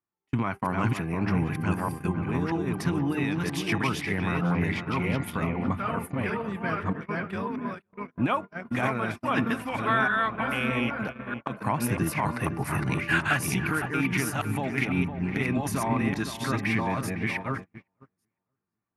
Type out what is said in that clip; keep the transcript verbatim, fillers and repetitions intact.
To my far left, an android fell off the will to live. It's gibberish jammer on his jam from Nope, got it. And across the tall table family, a secret agent of Vulcan bent on destruction.